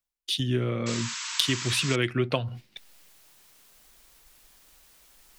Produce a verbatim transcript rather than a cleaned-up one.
qui, euh, qui est possible avec le temps.